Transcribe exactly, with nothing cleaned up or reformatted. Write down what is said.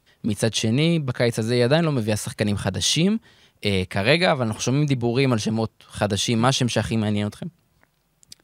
מצד שני, בקיץ הזה היא עדיין לא מביאה שחקנים חדשים, כרגע, אבל אנחנו שומעים דיבורים על שמות חדשים, מה השם שהכי מעניין אתכם?